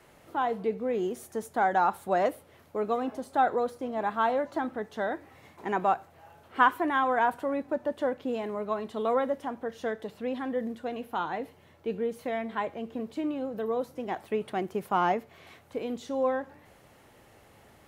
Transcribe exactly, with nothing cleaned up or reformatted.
five degrees to start off with. We're going to start roasting at a higher temperature, and about half an hour after we put the turkey in, we're going to lower the temperature to three hundred twenty-five degrees Fahrenheit and continue the roasting at three twenty-five to ensure